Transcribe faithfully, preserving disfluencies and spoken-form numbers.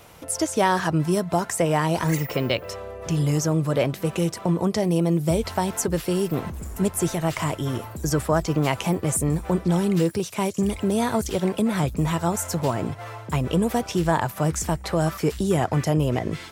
Letztes Jahr haben wir Box A I angekündigt. Die Lösung wurde entwickelt, um Unternehmen weltweit zu befähigen. Mit sicherer K I, sofortigen Erkenntnissen und neuen Möglichkeiten, mehr aus ihren Inhalten herauszuholen. Ein innovativer Erfolgsfaktor für Ihr Unternehmen.